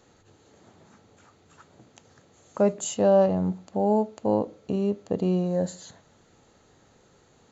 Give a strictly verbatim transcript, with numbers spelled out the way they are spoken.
качаем попу и пресс